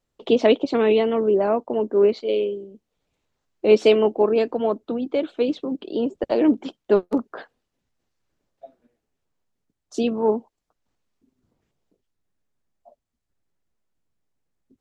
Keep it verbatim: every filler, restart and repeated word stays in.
Que sabéis que se me habían olvidado como que hubiese, eh, se me ocurría como Twitter, Facebook, Instagram, TikTok. Sí, po.